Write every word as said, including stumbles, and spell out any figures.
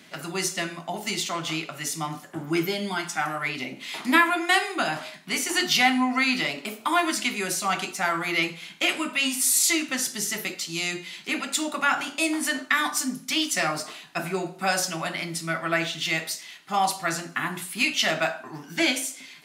of the wisdom of the astrology of this month within my tarot reading. Now remember, this is a general reading. If I were to give you a psychic tarot reading, it would be super specific to you. It would talk about the ins and outs and details of your personal and intimate relationships, past, present and future. But this